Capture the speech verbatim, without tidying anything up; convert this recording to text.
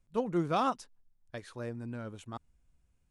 "Don't do that!" exclaimed the nervous man.